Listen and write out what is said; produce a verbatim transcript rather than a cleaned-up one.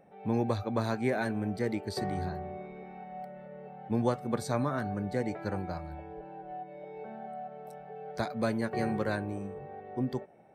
mengubah kebahagiaan menjadi kesedihan, membuat kebersamaan menjadi kerenggangan. Tak banyak yang berani untuk